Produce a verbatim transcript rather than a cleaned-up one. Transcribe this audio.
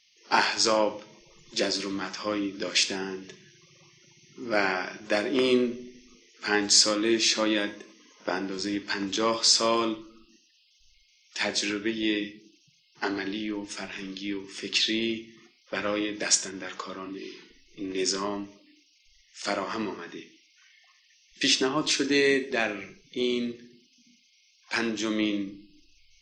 احزاب جذر و مدهایی داشتند و در این پنج ساله شاید به اندازه پنجاه سال تجربه عملی و فرهنگی و فکری برای دستاندرکاران این نظام فراهم آمده. پیشنهاد شده در این پنجمین